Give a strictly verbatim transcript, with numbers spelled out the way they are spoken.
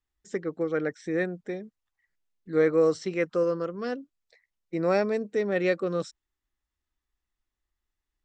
que ocurre el accidente, luego sigue todo normal y nuevamente me haría conocer